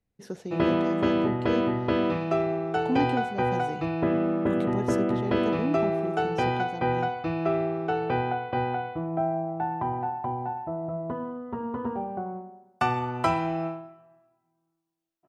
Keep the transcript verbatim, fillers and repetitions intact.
se você iria casar, porque como é que você vai fazer? Porque pode ser que gere também um conflito no seu casamento.